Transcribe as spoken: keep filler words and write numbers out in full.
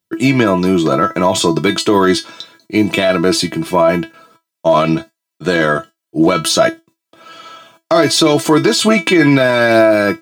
email newsletter, and also the big stories in cannabis you can find on their website. All right, so for this week in uh,